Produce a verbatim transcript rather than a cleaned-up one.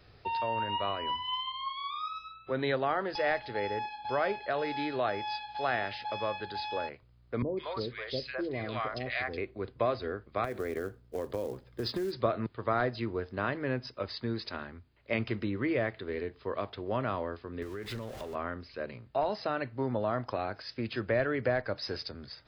tone and volume. When the alarm is activated, bright L E D lights flash above the display. The mode switch sets the alarm to activate with buzzer, vibrator, or both. The snooze button provides you with nine minutes of snooze time and can be reactivated for up to one hour from the original alarm setting. All Sonic Boom alarm clocks feature battery backup systems